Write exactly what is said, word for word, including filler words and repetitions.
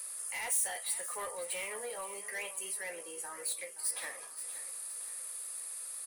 As such, the court will generally only grant these remedies on the strictest terms.